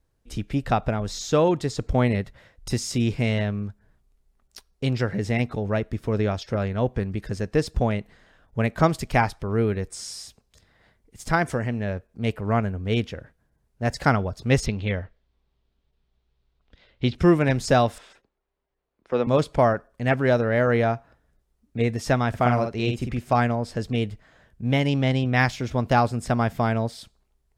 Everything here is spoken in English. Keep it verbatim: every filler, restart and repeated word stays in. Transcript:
T P Cup, and I was so disappointed to see him injure his ankle right before the Australian Open, because at this point, when it comes to Casper Ruud, it's it's time for him to make a run in a major. That's kind of what's missing here. He's proven himself, for the most part, in every other area. Made the semifinal at the A T P Finals, has made many, many Masters one thousand semifinals.